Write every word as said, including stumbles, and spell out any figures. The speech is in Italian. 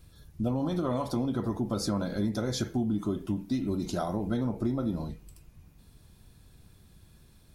Dal momento che la nostra unica preoccupazione è l'interesse pubblico e tutti, lo dichiaro, vengono prima di noi.